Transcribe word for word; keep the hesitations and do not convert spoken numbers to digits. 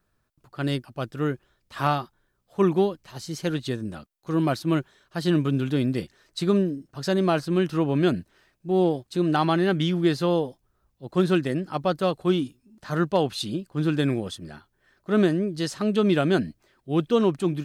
북한의 아파트를 다 홀고 다시 새로 지어야 된다. 그런 말씀을 하시는 분들도 있는데 지금 박사님 말씀을 들어보면 뭐 지금 남한이나 미국에서 건설된 아파트와 거의 다를 바 없이 건설되는 것 같습니다. 그러면 이제 상점이라면 어떤 업종들이